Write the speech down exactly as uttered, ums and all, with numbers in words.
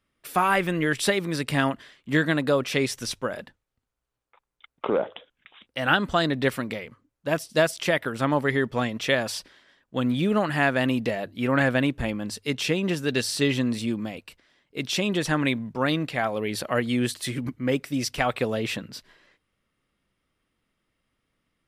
five in your savings account, you're going to go chase the spread. Correct. And I'm playing a different game. That's that's checkers. I'm over here playing chess. When you don't have any debt, you don't have any payments, it changes the decisions you make. It changes how many brain calories are used to make these calculations.